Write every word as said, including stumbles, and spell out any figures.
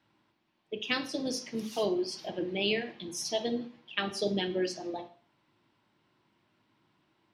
The council is composed of a mayor and seven council members elected.